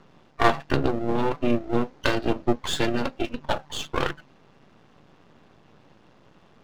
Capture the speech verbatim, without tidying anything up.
After the war, he worked as a bookseller in Oxford.